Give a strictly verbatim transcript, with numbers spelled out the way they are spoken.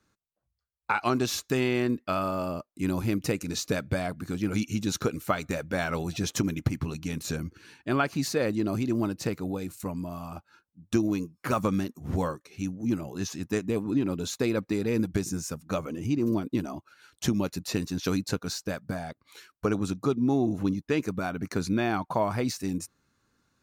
I understand, uh, you know, him taking a step back because, you know, he, he just couldn't fight that battle. It was just too many people against him. And like he said, you know, he didn't want to take away from uh, doing government work. He, you know, it's, it, they, they, you know, the state up there, they're in the business of governing. He didn't want, you know, too much attention. So he took a step back. But it was a good move when you think about it, because now Carl Hastings